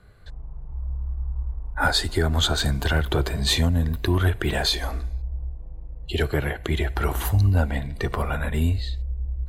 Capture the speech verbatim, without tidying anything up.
Así que vamos a centrar tu atención en tu respiración. Quiero que respires profundamente por la nariz